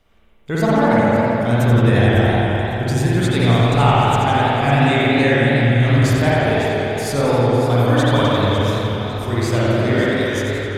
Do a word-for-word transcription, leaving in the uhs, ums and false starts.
There's a harmony until the day, which is interesting on the top. It's kind of, kind of native and unexpected. So my first question is, before you set up the theory, is